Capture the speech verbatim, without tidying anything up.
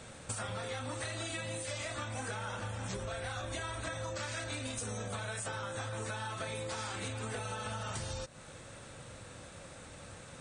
సమయము